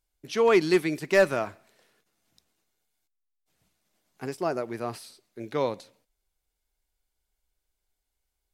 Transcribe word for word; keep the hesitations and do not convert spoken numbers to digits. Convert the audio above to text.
enjoy living together. And it's like that with us and God.